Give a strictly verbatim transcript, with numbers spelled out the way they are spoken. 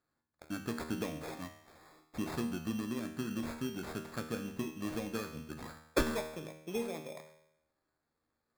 Un texte dense, hein, qui essaie de démêler un peu l'esprit de cette fraternité légendaire, on peut dire. Exactement, légendaire.